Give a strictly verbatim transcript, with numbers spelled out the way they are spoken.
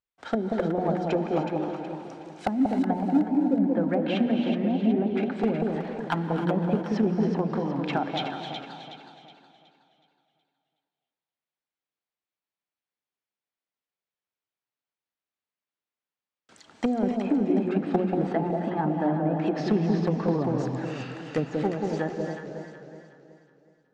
Please follow us strictly. Find the magnitude and direction of the net electric field and the related swing for Coulomb charge. There are two electric forces acting on the relative swing for Coulombs. The force